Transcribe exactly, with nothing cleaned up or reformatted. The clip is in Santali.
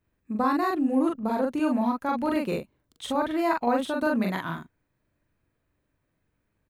ᱵᱟᱱᱟᱨ ᱢᱩᱬᱩᱫ ᱵᱷᱟᱨᱚᱛᱤᱭᱚ ᱢᱟᱦᱟᱠᱟᱵᱽᱵᱚ ᱨᱮᱜᱮ ᱪᱷᱚᱴ ᱨᱮᱭᱟᱜ ᱚᱞ ᱥᱚᱫᱚᱨ ᱢᱮᱱᱟᱜᱼᱟ ᱾